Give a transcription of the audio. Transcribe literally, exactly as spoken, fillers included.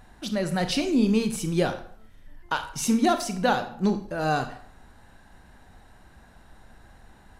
Важное значение имеет семья. А семья всегда, ну, э,